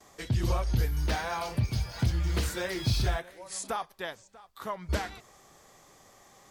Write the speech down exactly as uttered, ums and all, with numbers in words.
Take you up and down. Do you say Shaq? Stop that. Come back.